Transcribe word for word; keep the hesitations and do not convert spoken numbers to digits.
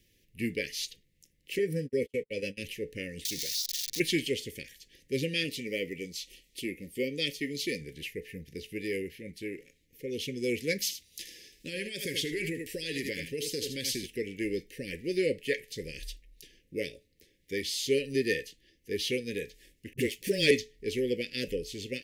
do best. Children brought up by their natural parents do best, which is just a fact. There's a mountain of evidence to confirm that. You can see in the description for this video if you want to follow some of those links. Now you might think, so going to a Pride event, what's this message got to do with Pride? Will they object to that? Well, they certainly did. They certainly did. Because Pride is all about adults. It's about